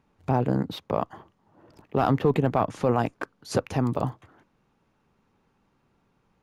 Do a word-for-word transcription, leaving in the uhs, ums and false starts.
balance, but like I'm talking about for like September.